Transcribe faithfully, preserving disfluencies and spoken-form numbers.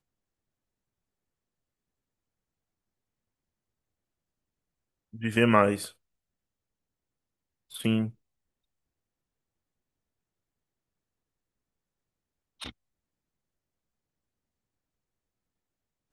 Viver mais. Sim.